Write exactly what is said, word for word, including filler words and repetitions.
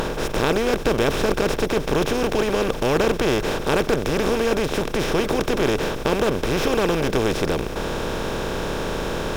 স্থানীয় একটা ব্যবসার কাছ থেকে প্রচুর পরিমাণ অর্ডার পেয়ে আর একটা দীর্ঘমেয়াদী চুক্তি সই করতে পেরে আমরা ভীষণ আনন্দিত হয়েছিলাম।